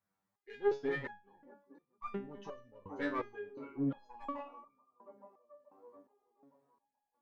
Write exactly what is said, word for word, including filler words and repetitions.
En este ejemplo, hay muchos morfemas dentro de una sola palabra.